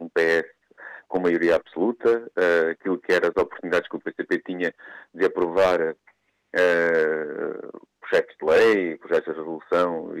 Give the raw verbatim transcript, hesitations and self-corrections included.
um P S com maioria absoluta, uh, aquilo que eram as oportunidades que o P C P tinha de aprovar uh, projetos de lei, projetos de resolução